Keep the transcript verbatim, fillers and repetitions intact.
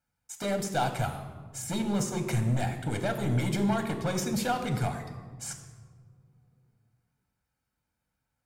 Stamps dot com. Seamlessly connect with every major marketplace and shopping cart.